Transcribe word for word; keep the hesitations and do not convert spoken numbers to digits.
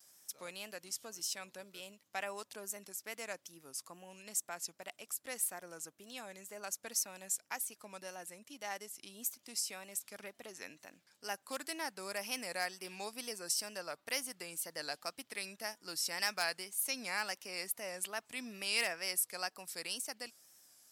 poniendo a disposición también para otros entes federativos como un espacio para expresar las opiniones de las personas, así como de las entidades e instituciones que representan. La coordinadora general de movilización de la presidencia de la COP treinta, Luciana Abade, señala que esta es la primera vez que la conferencia del